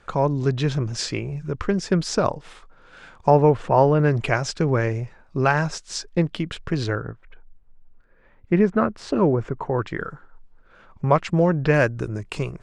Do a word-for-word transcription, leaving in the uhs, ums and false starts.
called legitimacy, the prince himself, although fallen and cast away, lasts and keeps preserved. It is not so with the courtier, much more dead than the king